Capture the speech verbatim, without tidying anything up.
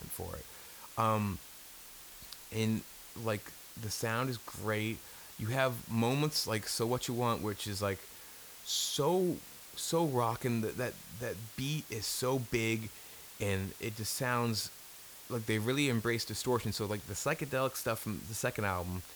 for it. Um, and like the sound is great. You have moments like So What You Want, which is like so so rocking. That that that beat is so big, and it just sounds like they really embrace distortion. So like the psychedelic stuff from the second album